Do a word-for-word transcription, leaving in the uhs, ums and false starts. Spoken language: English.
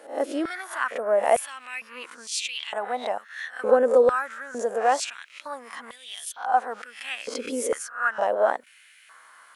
A few minutes afterward, I saw Marguerite from the street at a window of one of the large rooms of the restaurant, pulling the camellias of her bouquet to pieces one by one.